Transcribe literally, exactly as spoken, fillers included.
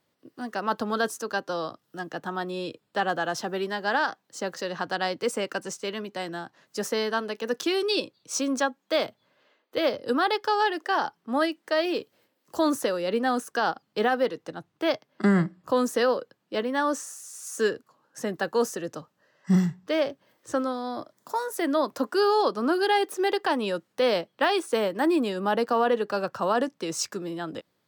なんかまあ友達とかとなんかたまにダラダラ喋りながら市役所で働いて生活しているみたいな女性なんだけど、急に死んじゃって、で生まれ変わるかもう一回今世をやり直すか選べるってなって、うん、今世をやり直す選択をすると、うん、でその今世の徳をどのぐらい積めるかによって来世何に生まれ変われるかが変わるっていう仕組みなんだよ。